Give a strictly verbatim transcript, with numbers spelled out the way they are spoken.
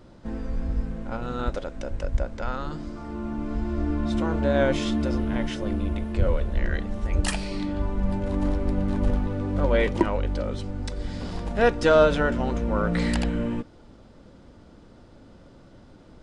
Uh, da da da da da da. Storm Dash doesn't actually need to go in there, I think. Oh wait, no, it does. It does, or it won't work.